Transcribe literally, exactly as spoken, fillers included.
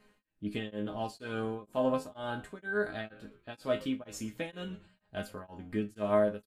You can also follow us on Twitter at S Y T Y C Fanon. That's where all the goods are. That's